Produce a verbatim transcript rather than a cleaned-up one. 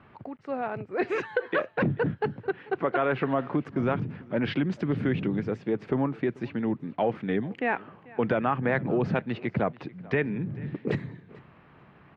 gut zu hören sind. Ja. Ich war gerade schon mal kurz gesagt, meine schlimmste Befürchtung ist, dass wir jetzt fünfundvierzig Minuten aufnehmen ja. und danach merken, oh, es hat nicht geklappt. Denn